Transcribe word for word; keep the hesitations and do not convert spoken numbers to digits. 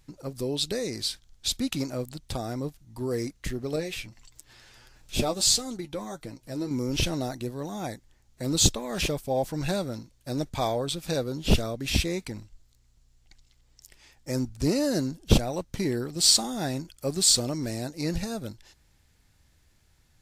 of those days, speaking of the time of great tribulation. Shall the sun be darkened, and the moon shall not give her light, and the stars shall fall from heaven, and the powers of heaven shall be shaken. And then shall appear the sign of the Son of Man in heaven.